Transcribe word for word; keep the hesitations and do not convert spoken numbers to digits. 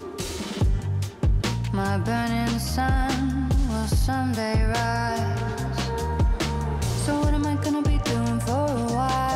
My burning sun will someday rise. So what am I gonna be doing for a while?